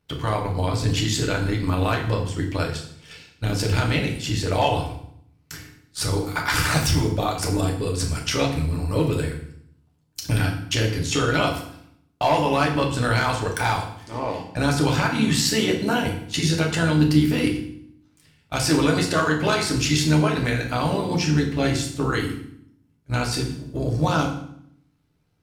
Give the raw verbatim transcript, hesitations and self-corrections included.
the problem was, and she said, I need my light bulbs replaced. And I said, how many? She said, all of them. So I, I threw a box of light bulbs in my truck and went on over there. And I checked, and sure enough, all the light bulbs in her house were out. Oh. And I said, well, how do you see at night? She said, I turn on the T V. I said, well, let me start replacing them. She said, no, wait a minute. I only want you to replace three. And I said, well, why?